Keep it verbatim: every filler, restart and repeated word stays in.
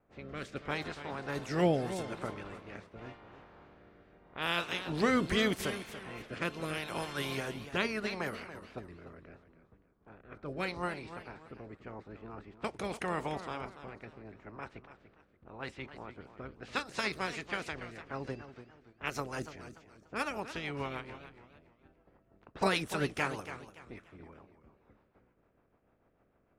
I think most of the pages find their draws in the Premier League yesterday. Uh, the Rue Beauty is the headline on the uh, Daily Mirror, or Sunday Mirror, I guess. Uh, after Wayne Rooney surpassed the Bobby Charlton as United's top goal scorer of all time after getting a dramatic uh, late equaliser at Stoke, the Sun says manager Jose Mourinho held him as a legend. I don't want to uh, play to the gallery, if you will.